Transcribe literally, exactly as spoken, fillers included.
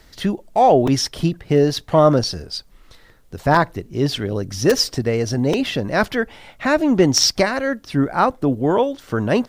to always keep his promises. The fact that Israel exists today as a nation, after having been scattered throughout the world for